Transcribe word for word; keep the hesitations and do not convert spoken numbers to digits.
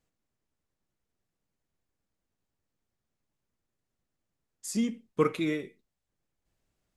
Sí, porque